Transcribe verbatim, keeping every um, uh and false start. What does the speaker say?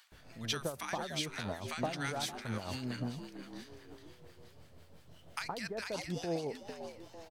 which which are, are five, five years from now, five, five drafts from now. now. Mm-hmm. I get, I get that, that people...